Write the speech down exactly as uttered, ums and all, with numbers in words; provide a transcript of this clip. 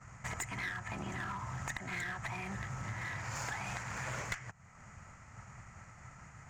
it's gonna happen, you know, it's gonna happen. But